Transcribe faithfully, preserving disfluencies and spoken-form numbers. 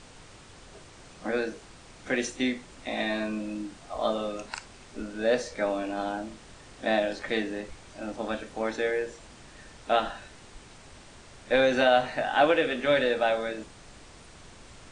It was pretty steep, and all of this going on. Man, it was crazy. And a whole bunch of forest areas. Uh, it was, uh, I would have enjoyed it if I was